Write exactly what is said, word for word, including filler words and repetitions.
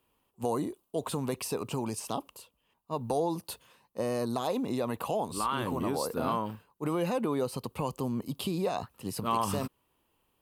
Voi och som växer otroligt snabbt. Ja, Bolt, eh, Lime är ju amerikansk. Lime, just det, ja. Och det var ju här då jag satt och pratade om Ikea till liksom ja. exempel.